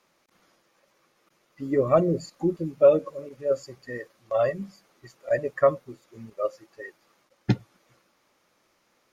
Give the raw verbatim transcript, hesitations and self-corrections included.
Die Johannes Gutenberg Universität Mainz ist eine Campus-Universität.